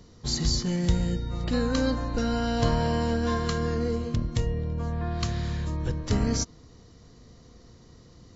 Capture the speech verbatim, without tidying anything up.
She said goodbye, but this